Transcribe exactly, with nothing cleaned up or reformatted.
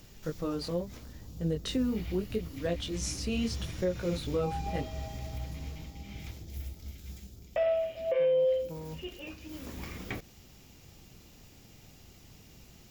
proposal, and the two wicked wretches seized Firko's loaf and...